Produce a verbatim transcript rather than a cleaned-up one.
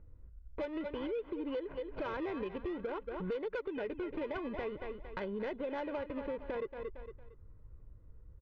కొన్ని TV serials చాలా negative గా వెనుకకు నడిపించేలా ఉంటాయి, అయినా జనాలు వాటిని చూస్తారు.